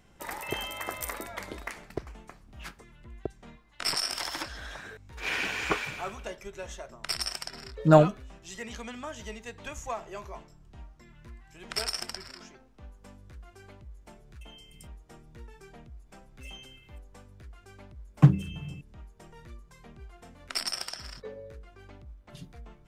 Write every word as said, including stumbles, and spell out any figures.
Avoue que t'as que de la chatte. Hein. Non. J'ai gagné combien de mains? J'ai gagné peut-être deux fois et encore. Je l'ai pas, je peux le toucher.